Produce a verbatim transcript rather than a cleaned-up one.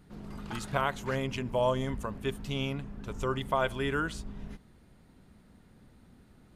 These packs range in volume from fifteen to thirty-five liters.